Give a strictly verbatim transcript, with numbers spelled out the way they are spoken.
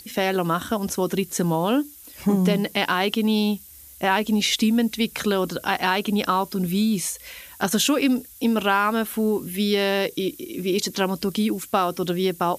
Fehler machen, und zwar dreizehn Mal. Hm. Und dann eine eigene, eine eigene Stimme entwickeln oder eine eigene Art und Weise. Also schon im, im Rahmen von, wie, wie ist die Dramaturgie aufgebaut oder wie